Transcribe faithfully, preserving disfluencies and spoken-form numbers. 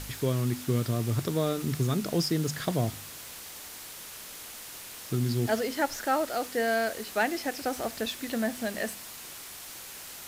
ich vorher noch nichts gehört habe. Hat aber ein interessant aussehendes Cover. So. Also ich habe Scout auf der, ich meine, ich hatte das auf der Spielemesse in Essen